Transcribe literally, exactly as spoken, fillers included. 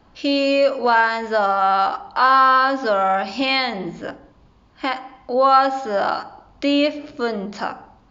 He on the other hand was different.